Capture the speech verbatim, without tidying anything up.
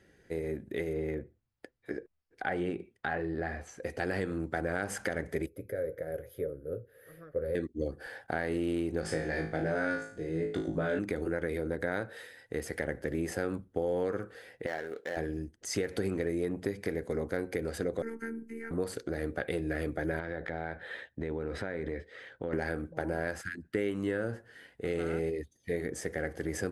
Eh, eh, eh, hay a las, están las empanadas características de cada región, ¿no? Ajá. Por ejemplo, hay, no sé, las empanadas de Tucumán, que es una región de acá, eh, se caracterizan por eh, al- al- ciertos ingredientes que le colocan que no se lo colocan, digamos, las empa- en las empanadas de acá de Buenos Aires. O las Oh, empanadas salteñas ajá. eh, se, se caracterizan